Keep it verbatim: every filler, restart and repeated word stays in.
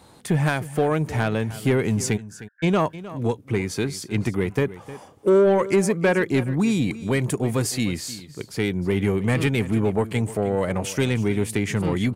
to have foreign talent here in Singapore in our workplaces integrated? Or is it better if we went to overseas, like say in radio? Imagine if we were working for an Australian radio station or U